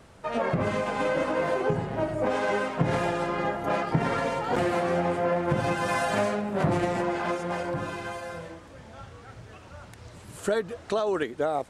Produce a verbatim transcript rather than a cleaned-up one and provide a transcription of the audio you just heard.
Fred Cloudy, no.